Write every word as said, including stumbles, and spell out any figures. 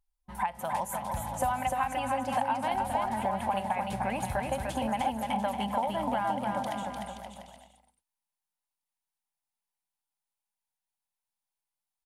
pretzels. So I'm going to pop these into the oven at four hundred twenty-five degrees for fifteen minutes, and they'll be golden brown and delicious.